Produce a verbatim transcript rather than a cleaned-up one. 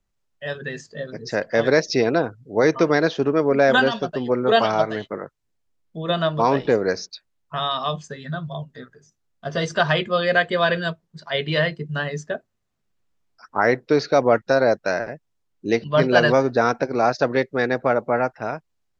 Everest अच्छा, Everest और Everest ही है ना? वही तो हाँ। मैंने शुरू में बोला, पूरा नाम एवरेस्ट तो तुम बताइए, बोल रहे हो पूरा नाम पहाड़ नहीं बताइए। पड़ा। पूरा नाम माउंट बताइए। एवरेस्ट। हाँ अब सही है ना, माउंट एवरेस्ट। अच्छा, इसका हाइट वगैरह के बारे में आपको कुछ आइडिया है, कितना है इसका? हाइट तो इसका बढ़ता रहता है, लेकिन बढ़ता रहता लगभग है। जहां तक लास्ट अपडेट मैंने पढ़, पढ़ा था,